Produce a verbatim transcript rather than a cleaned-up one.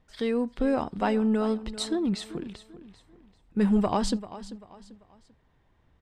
Skrive bøger var jo noget betydningsfuldt, men hun var også